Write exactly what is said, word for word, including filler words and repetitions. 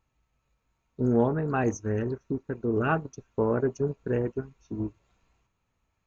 Um homem mais velho fica do lado de fora de um prédio antigo.